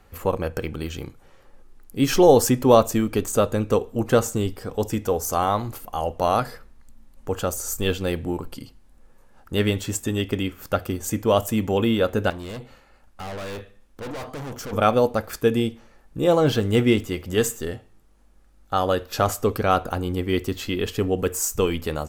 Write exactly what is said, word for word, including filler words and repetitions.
forme priblížim. Išlo o situáciu, keď sa tento účastník ocitol sám v Alpách počas snežnej búrky. Neviem, či ste niekedy v takej situácii boli, ja teda nie, ale podľa toho, čo vravel, tak vtedy nie len, že neviete, kde ste, ale častokrát ani neviete, či ešte vôbec stojíte na